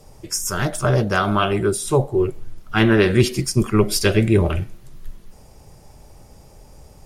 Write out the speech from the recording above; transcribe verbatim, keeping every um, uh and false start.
Zur Kriegszeit war der damalige Sokol einer der wichtigsten Klubs der Region.